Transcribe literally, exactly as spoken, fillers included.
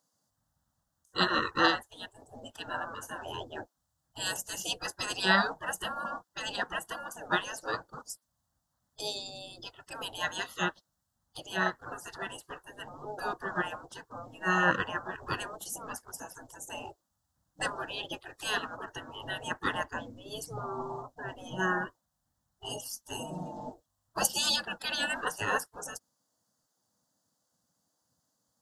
Ah, ah, es que ya te entendí que nada más había yo. Este sí, pues pediría un préstamo, pediría préstamos en varios bancos y yo creo que me iría a viajar, iría a conocer varias partes del mundo, probaría mucha comida, haría, haría muchísimas cosas antes de, de morir. Yo creo que a lo mejor también haría paracaidismo, haría, este, pues sí, yo creo que haría demasiadas cosas.